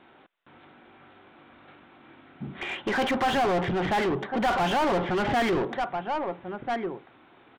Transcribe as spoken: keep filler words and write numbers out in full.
И хочу пожаловаться на салют. Куда пожаловаться на салют? Куда пожаловаться на салют?